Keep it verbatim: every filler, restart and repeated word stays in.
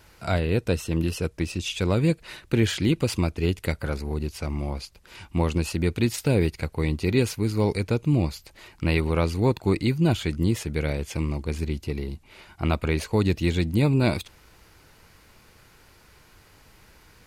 А это семьдесят тысяч человек пришли посмотреть, как разводится мост. Можно себе представить, какой интерес вызвал этот мост. На его разводку и в наши дни собирается много зрителей. Она происходит ежедневно в